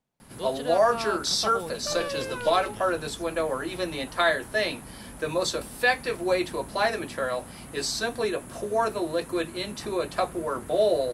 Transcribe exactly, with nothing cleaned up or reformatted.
a larger surface, such as the bottom part of this window or even the entire thing, the most effective way to apply the material is simply to pour the liquid into a Tupperware bowl